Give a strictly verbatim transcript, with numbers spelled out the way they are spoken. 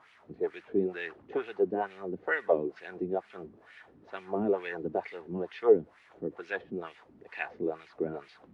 here between the Tuatha De Danann and the Firbolgs, ending up in some mile away in the Battle of Moytura for possession of the castle and its grounds.